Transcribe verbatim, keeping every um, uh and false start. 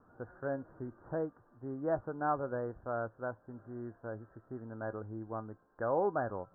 the French who take the yet another day for Sébastien Diouf, uh, who's receiving the medal. He won the gold medal